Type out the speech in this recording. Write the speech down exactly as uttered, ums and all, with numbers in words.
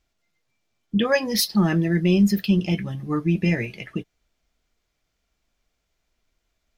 During this time the remains of King Edwin were reburied at Whitby.